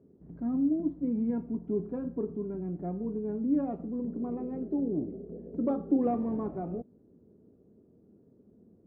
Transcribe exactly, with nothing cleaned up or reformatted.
Kamu sendirinya putuskan pertunangan kamu dengan dia sebelum kemalangan tu. Sebab itulah mama kamu